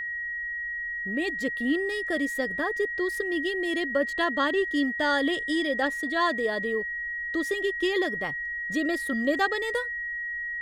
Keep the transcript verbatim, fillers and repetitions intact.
में जकीन नेईं करी सकदा जे तुस मिगी मेरे बजटा बाह्‌री कीमता आह्‌ले हीरे दा सुझाऽ देआ दे ओ! तुसें गी केह् लगदा ऐ जे में सुन्ने दा बने दां?